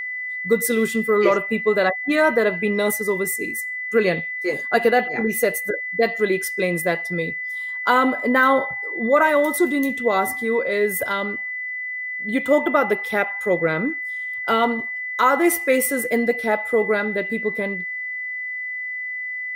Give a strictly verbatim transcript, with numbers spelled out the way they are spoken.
good solution for a yes. lot of people that are here that have been nurses overseas. Brilliant. Yes. Okay, that yeah. really sets the, that really explains that to me. Um, now, what I also do need to ask you is, um, you talked about the C A P program. Um, are there spaces in the C A P program that people can